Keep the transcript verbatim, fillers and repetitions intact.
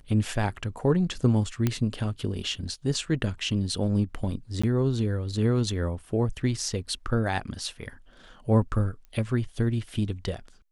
In fact, according to the most recent calculations, this reduction is only zero point zero zero zero zero four three six per atmosphere, or per every thirty feet of depth.